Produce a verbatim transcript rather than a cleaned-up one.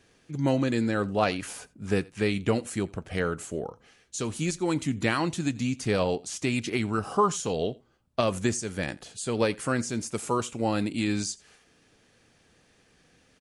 moment in their life that they don't feel prepared for. So he's going to, down to the detail, stage a rehearsal of this event. So like, for instance, the first one is